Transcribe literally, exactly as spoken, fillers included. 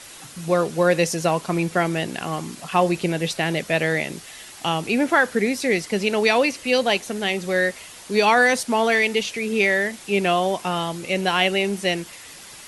where where this is all coming from and um, how we can understand it better. And um, even for our producers, because, you know, we always feel like sometimes we're, we are a smaller industry here, you know, um, in the islands, and